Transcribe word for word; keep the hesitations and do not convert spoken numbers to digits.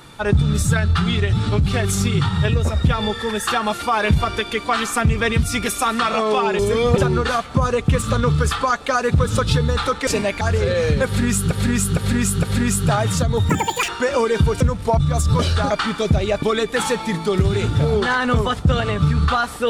Tu mi sai intuire, ok sì, e lo sappiamo come stiamo a fare. Il fatto è che qua ci stanno i veri M C che sanno a rappare. Se sanno rappare che stanno per spaccare questo cemento che se ne care. E freestyle, freestyle, freestyle, freestyle. Siamo per ore, forse non può più ascoltare. Capito tagliato, volete sentir dolore? Nano, battone, più basso